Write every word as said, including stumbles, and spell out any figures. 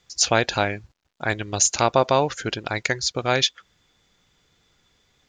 Zwei teilen: einen Mastaba-Bau für den Eingangsbereich